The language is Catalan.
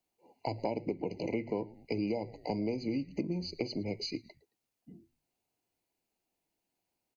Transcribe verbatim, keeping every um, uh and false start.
A part de Puerto Rico, el lloc amb més víctimes és Mèxic.